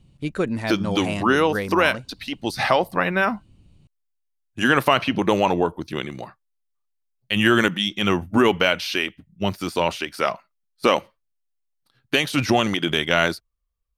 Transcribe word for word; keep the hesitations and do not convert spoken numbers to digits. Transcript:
He couldn't have the, no the hand real in threat Molly. To people's health right now. You're going to find people don't want to work with you anymore. And you're going to be in a real bad shape once this all shakes out. So thanks for joining me today, guys.